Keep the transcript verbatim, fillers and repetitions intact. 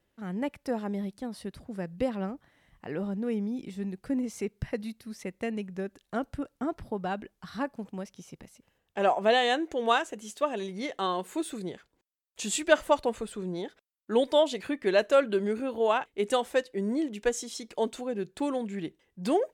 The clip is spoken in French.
Un acteur américain se trouve à Berlin. Alors Noémie, je ne connaissais pas du tout cette anecdote un peu improbable. Raconte-moi ce qui s'est passé. Alors Valériane, pour moi, cette histoire elle est liée à un faux souvenir. Je suis super forte en faux souvenirs. Longtemps, j'ai cru que l'atoll de Mururoa était en fait une île du Pacifique entourée de tôles ondulées. Donc,